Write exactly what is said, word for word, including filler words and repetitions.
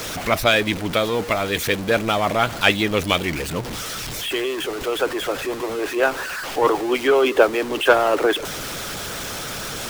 la plaza de diputado para defender Navarra allí en los Madriles, ¿no? Sí, sobre todo satisfacción, como decía, orgullo y también mucha respuesta